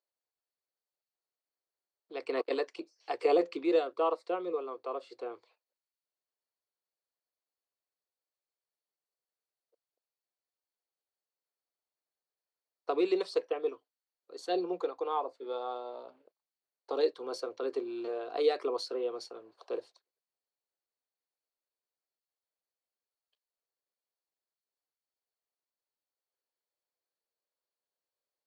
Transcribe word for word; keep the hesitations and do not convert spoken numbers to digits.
لكن أكلات ك أكلات كبيرة بتعرف تعمل والّا ما بتعرفش تعمل؟ طب إيه اللي نِفْسك تعمله؟ اسألني ممكن أكون أعرف يبقى طريقته مثلًا، طريقة ال أي أكلة مصرية مثلًا مختلفة.